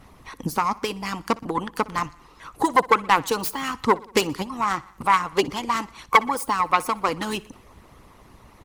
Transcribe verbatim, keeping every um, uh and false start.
Gió Tây Nam cấp bốn, cấp năm. Khu vực quần đảo Trường Sa thuộc tỉnh Khánh Hòa và Vịnh Thái Lan có mưa rào và dông vài nơi.